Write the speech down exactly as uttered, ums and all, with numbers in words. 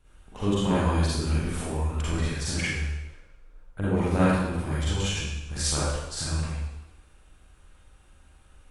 Closed my eyes the night before on the twentieth century, and what of that and of my exhaustion, I slept soundly.